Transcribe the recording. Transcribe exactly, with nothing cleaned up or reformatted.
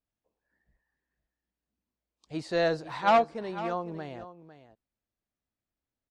He says, he how, says, can a, how young can a young man